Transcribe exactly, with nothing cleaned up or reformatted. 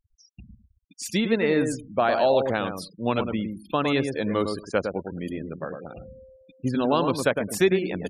Stephen is, by all accounts, one of the funniest and most successful comedians of our time. He's an alum of Second City and the